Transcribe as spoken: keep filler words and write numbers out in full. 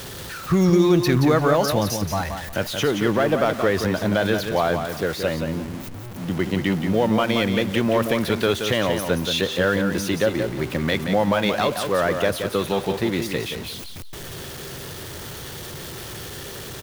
Hulu and to whoever else wants to buy it. That's true. You're right about Grayson, and that is why they're saying we can do more money and make do more things with those channels than airing the C W. We can make more money elsewhere, I guess, with those local T V stations.